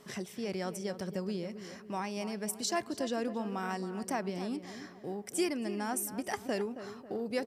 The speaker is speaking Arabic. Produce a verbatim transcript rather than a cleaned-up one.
خلفية رياضية وتغذوية معينة، بس بيشاركوا تجاربهم مع المتابعين، وكثير من الناس بيتأثروا وبيعتبروا